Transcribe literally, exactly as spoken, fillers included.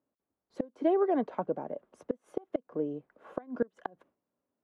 So today we're going to talk about it, specifically friend groups of